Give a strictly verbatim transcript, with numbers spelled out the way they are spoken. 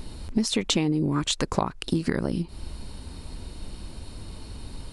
Mister Channing watched the clock eagerly.